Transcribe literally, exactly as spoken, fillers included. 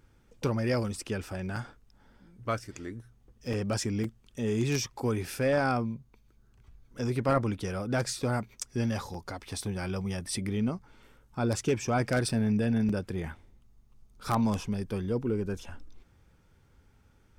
Τρομερή αγωνιστική Α1. Basket League. Ε, Basket League. Ε, ίσως κορυφαία εδώ και πάρα πολύ καιρό. Εντάξει, τώρα δεν έχω κάποια στο μυαλό μου για να τη συγκρίνω. Αλλά σκέψου, ΑΕΚ Άρης ενενήντα ένα ενενήντα τρία. Χαμός με το Λιόπουλο και τέτοια.